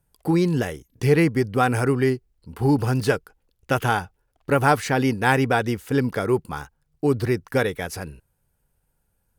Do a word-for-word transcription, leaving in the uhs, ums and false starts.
क्विइनलाई धेरै विद्वानहरूले भूभञ्जक तथा प्रभावशाली नारीवादी फिल्मका रूपमा उद्धृत गरेका छन्।